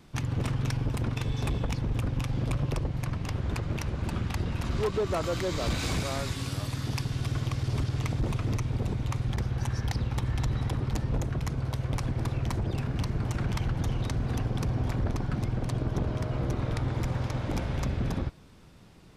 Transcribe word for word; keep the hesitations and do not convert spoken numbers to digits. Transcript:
又被打到这打了。